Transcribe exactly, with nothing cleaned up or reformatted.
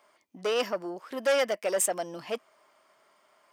ದೇಹವು ಹೃದಯದ ಕೆಲಸವನ್ನು ಹೆಚ್ಚು